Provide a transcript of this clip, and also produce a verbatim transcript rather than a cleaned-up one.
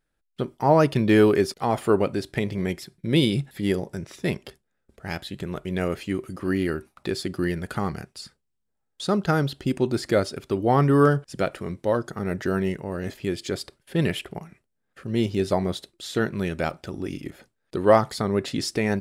So all I can do is offer what this painting makes me feel and think. Perhaps you can let me know if you agree or disagree in the comments. Sometimes people discuss if the wanderer is about to embark on a journey or if he has just finished one. For me, he is almost certainly about to leave. The rocks on which he stands